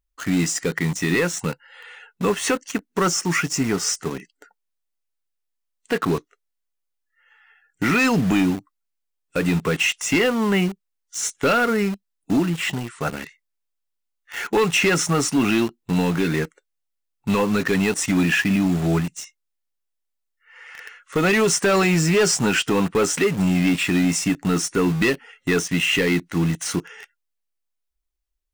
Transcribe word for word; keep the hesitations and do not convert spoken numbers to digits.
Весть как интересно, но все-таки прослушать ее стоит. Так вот, жил-был один почтенный старый уличный фонарь. Он честно служил много лет, но, наконец, его решили уволить. Фонарю стало известно, что он последний вечер висит на столбе и освещает улицу.